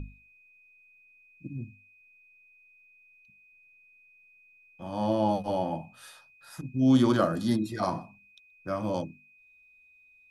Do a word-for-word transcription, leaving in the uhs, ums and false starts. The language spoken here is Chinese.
嗯，哦，似乎有点儿印象。然后